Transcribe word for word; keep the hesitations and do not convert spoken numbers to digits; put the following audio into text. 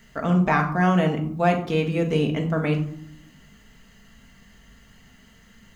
your own background and what gave you the information